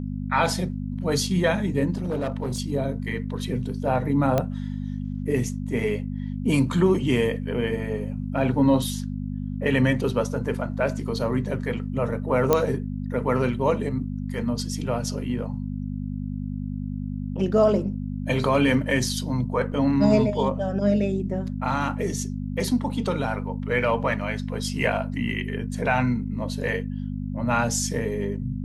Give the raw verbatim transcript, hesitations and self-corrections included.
hace poesía y dentro de la poesía, que por cierto está rimada, este, incluye eh, algunos elementos bastante fantásticos. Ahorita que lo recuerdo, eh, recuerdo el Golem, que no sé si lo has oído. El Golem. El Golem es un... un no he leído, no he leído. Ah, es, es un poquito largo, pero bueno, es poesía y serán, no sé, unas... Eh,